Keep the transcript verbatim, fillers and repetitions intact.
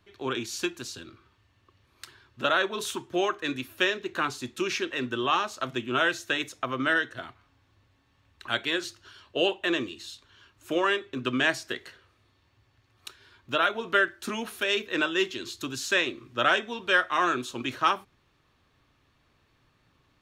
or a citizen, that I will support and defend the Constitution and the laws of the United States of America against all enemies, foreign and domestic, that I will bear true faith and allegiance to the same, that I will bear arms on behalf